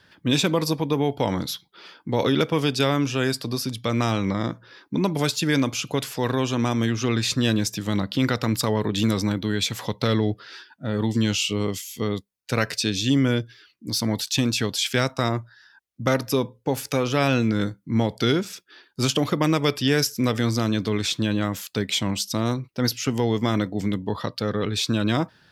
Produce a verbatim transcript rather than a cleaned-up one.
Mnie się bardzo podobał pomysł, bo o ile powiedziałem, że jest to dosyć banalne, no bo właściwie na przykład w horrorze mamy już Olśnienie Stephena Kinga, tam cała rodzina znajduje się w hotelu, również w trakcie zimy, są odcięci od świata. Bardzo powtarzalny motyw, zresztą chyba nawet jest nawiązanie do Lśnienia w tej książce, tam jest przywoływany główny bohater Lśnienia.